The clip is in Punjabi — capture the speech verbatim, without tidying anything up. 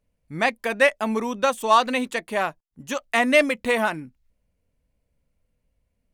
ਮੈਂ ਕਦੇ ਅਮਰੂਦ ਦਾ ਸੁਆਦ ਨਹੀਂ ਚੱਖਿਆ ਜੋ ਇੰਨੇ ਮਿੱਠੇ ਹਨ!